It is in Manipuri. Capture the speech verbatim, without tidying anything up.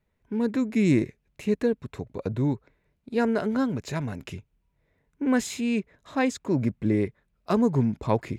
ꯃꯗꯨꯒꯤ ꯊꯤꯌꯦꯇꯔ ꯄꯨꯊꯣꯛꯄ ꯑꯗꯨ ꯌꯥꯝꯅ ꯑꯉꯥꯡꯃꯆꯥ ꯃꯥꯟꯈꯤ꯫ ꯃꯁꯤ ꯍꯥꯏꯁ꯭ꯀꯨꯜꯒꯤ ꯄ꯭ꯂꯦ ꯑꯃꯒꯨꯝ ꯐꯥꯎꯈꯤ꯫